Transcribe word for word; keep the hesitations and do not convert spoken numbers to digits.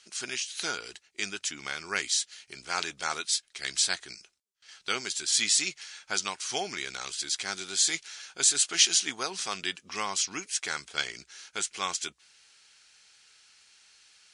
and finished third in the two-man race. Invalid ballots came second. Though Mister Sisi has not formally announced his candidacy, a suspiciously well-funded grassroots campaign has plastered